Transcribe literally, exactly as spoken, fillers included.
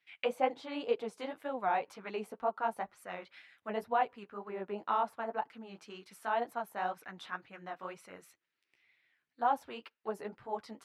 Essentially, it just didn't feel right to release a podcast episode when, as white people, we were being asked by the Black community to silence ourselves and champion their voices. Last week was important